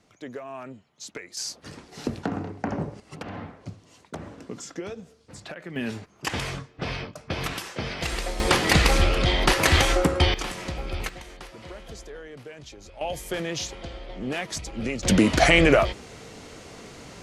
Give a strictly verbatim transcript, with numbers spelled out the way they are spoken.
octagon space. Looks good. Let's tack them in. The breakfast area bench is all finished. Next needs to be painted up.